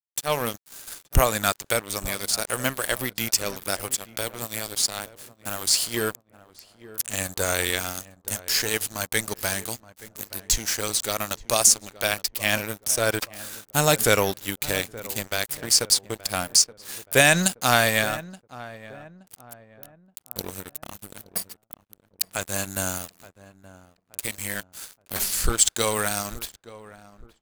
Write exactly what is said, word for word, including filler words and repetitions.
hotel room. Probably not. The bed was on the other side. I remember every detail of that hotel. The bed was on the other side, and I was here, and I uh, yeah, shaved my bingle bangle, and did two shows, got on a bus, and went back to Canada, and decided I like that old U K. I came back three subsequent times. Then I, uh, I then uh, came here, my first go-around,